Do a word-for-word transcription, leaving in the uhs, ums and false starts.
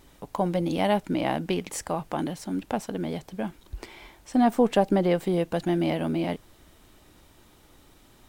och kombinerat med bildskapande som passade mig jättebra. Sen har jag fortsatt med det och fördjupat mig mer och mer.